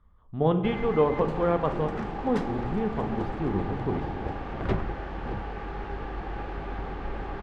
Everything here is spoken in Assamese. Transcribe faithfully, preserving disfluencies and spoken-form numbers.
মন্দিৰটো দৰ্শন কৰাৰ পাছত মই গভীৰ সন্তুষ্টি অনুভৱ কৰিছিলোঁ।